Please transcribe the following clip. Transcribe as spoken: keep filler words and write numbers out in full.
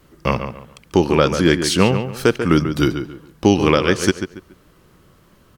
un. Pour la direction, faites le deux. Pour la réception...